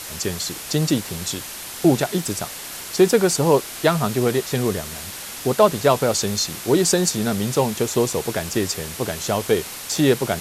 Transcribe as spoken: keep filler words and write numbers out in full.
两件事：经济停滞，物价一直涨，所以这个时候央行就会陷入两难。我到底要不要升息？我一升息呢，民众就缩手，不敢借钱，不敢消费，企业不敢